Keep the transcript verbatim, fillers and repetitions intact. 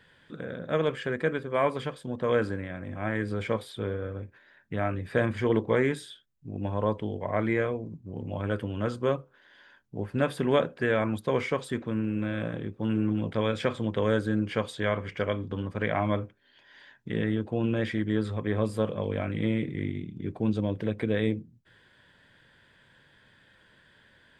اغلب الشركات بتبقى عاوزه شخص متوازن، يعني عايزه شخص آه، يعني فاهم في شغله كويس ومهاراته عاليه ومؤهلاته مناسبه، وفي نفس الوقت على المستوى الشخصي يكون آه، يكون متوا- شخص متوازن، شخص يعرف يشتغل ضمن فريق عمل، ي- يكون ماشي بيظهر بيهزر، او يعني ايه، ي- يكون زي ما قلت لك كده ايه.